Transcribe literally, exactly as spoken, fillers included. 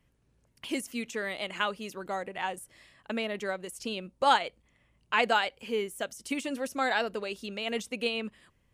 his future and how he's regarded as a manager of this team. But I thought his substitutions were smart. I thought the way he managed the game